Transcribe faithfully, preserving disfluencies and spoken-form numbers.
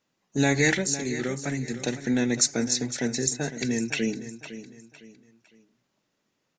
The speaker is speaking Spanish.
La guerra se libró para intentar frenar la expansión francesa en el Rin.